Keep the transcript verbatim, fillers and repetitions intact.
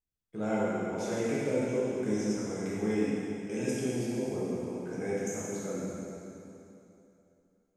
Claro, o sea, ¿y qué tanto lo que dices como de que, güey, él es tu mismo, bueno, como que nadie te está juzgando?